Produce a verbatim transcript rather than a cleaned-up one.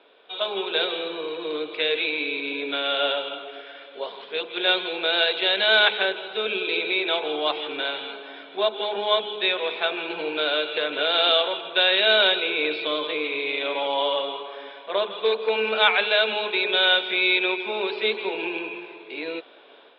قولا كريما واخفض لهما جناح الذل من الرحمة وقل رب ارحمهما كما ربياني صغيرا ربكم أعلم بما في نفوسكم إن